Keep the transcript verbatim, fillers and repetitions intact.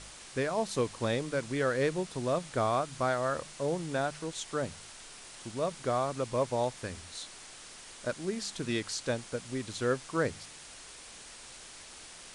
They also claim that we are able to love God by our own natural strength, to love God above all things, at least to the extent that we deserve grace.